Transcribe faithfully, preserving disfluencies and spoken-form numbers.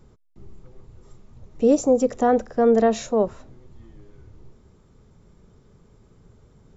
песня диктант кондрашов